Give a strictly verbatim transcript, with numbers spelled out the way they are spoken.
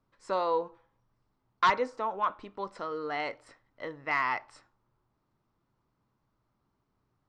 So I just don't want people to let that